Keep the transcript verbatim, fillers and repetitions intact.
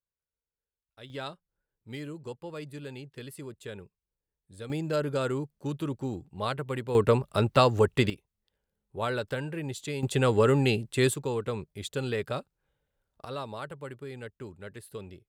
అయ్యా, మీరు గొప్ప వైద్యులని తెలిసి వచ్చాను. జమీందారుగారు కూతురుకు మాట పడిపోవటం అంతా వట్టిది. వాళ్ళ తండ్రి నిశ్చయించిన వరుణ్ణి చేసుకోవటం ఇష్టంలేక అలా మాట పడిపోయినట్టు నటిస్తోంది.